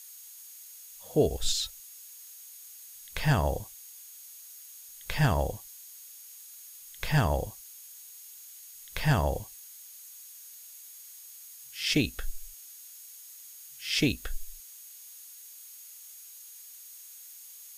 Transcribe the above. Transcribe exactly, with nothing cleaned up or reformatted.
horse, cow, cow, cow, cow, sheep, sheep,